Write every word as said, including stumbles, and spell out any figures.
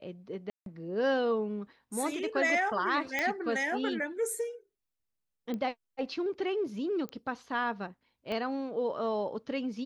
é, é dragão, um monte sim, de coisa lembro, de plástico, lembro, assim. Lembro, lembro sim. Daí tinha um trenzinho que passava. Era um, o, o, o trenzinho